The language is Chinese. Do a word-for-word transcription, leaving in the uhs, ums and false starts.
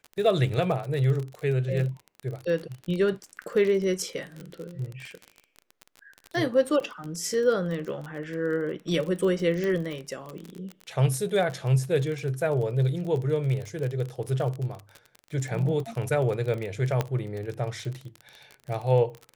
跌到零了嘛，那你就是亏的这些， 对, 对吧？对对，你就亏这些钱，对，嗯、是。那你会做长期的那种，还是也会做一些日内交易？长期，对啊，长期的就是在我那个英国不是有免税的这个投资账户嘛，就全部躺在我那个免税账户里面，就当实体。然后